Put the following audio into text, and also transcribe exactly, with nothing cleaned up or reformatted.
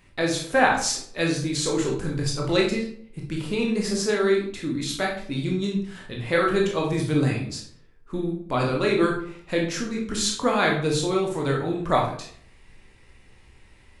As fast as the social tempest ablated, it became necessary to respect the union and heritage of these villeins, who, by their labor, had truly prescribed the soil for their own profit.